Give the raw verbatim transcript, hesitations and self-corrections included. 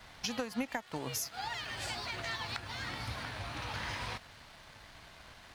de dois mil e quatorze.